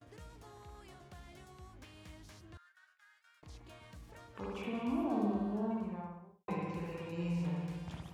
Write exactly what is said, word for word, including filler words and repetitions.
Почему он умер?